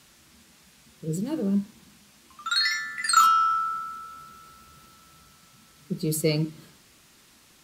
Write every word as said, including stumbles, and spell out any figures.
Here's another one. Could you sing